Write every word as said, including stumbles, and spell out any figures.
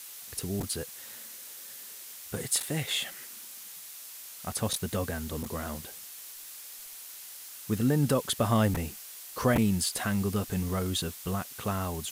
towards it. But it's fish. I tossed the dog end on the ground. With lindocks behind me, cranes tangled up in rows of black clouds